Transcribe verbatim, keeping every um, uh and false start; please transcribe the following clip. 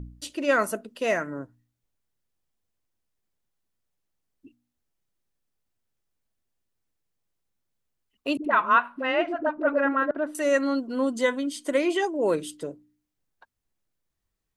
de criança pequena? Então, a festa está programada para ser no, no dia vinte e três de agosto.